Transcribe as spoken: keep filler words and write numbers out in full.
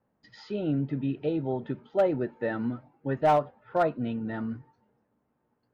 seem to be able to play with them without frightening them.